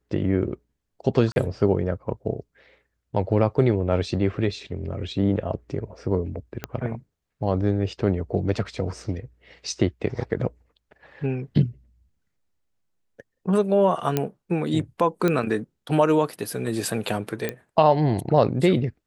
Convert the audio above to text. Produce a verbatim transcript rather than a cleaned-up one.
っていうこと自体もすごいなんかこう、まあ娯楽にもなるし、リフレッシュにもなるし、いいなっていうのはすごい思ってるかはら、い。まあ全然人にはこうめちゃくちゃおすすめしていってるんだけど。うん。そこは、あの、もうう一ん。泊なんで泊まるわけですよね、実際にキャンプで。あ、うん。まあ、デイで